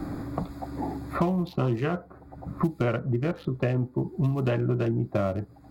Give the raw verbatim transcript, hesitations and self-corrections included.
Font Saint-Jacques fu per diverso tempo un modello da imitare.